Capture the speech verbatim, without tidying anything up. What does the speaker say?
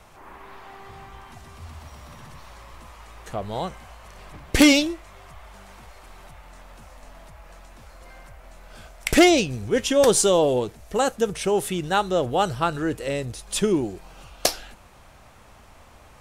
Come on. Ping! Ping! Virtuoso! Platinum Trophy number one hundred two.